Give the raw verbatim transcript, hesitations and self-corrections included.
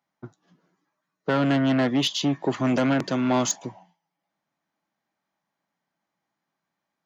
pełne nienawiści ku fundamentom mostu.